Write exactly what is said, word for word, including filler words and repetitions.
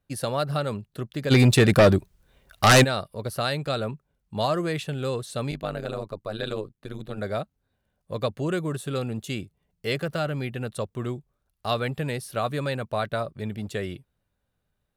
ఈ సమాధానం తృప్తి కలిగించేది కాదు. ఆయన ఒక సాయంకాలం మారువేషంలో సమీపానగల ఒక పల్లెలో తిరుగుతుండగా ఒక పూరిగుడిసెలో నుంచి ఏకతార మీటిన చప్పుడూ, ఆ వెంటనే శ్రావ్యమైన పాట వినిపించాయి.